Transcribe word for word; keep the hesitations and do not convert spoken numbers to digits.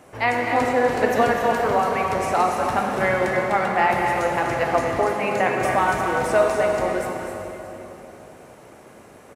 Agriculture, it's wonderful for lawmakers to also come through. Department of Ag is really happy to help coordinate that response. We were so thankful this